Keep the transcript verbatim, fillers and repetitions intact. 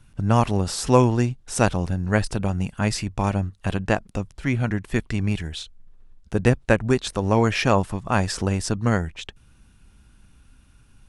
The Nautilus slowly settled and rested on the icy bottom at a depth of three hundred fifty meters, the depth at which the lower shelf of ice lay submerged.